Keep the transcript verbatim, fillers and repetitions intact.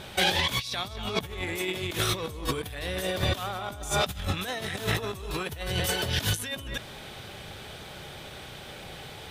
शाम भी खूब है पास महबूब है जिंदगी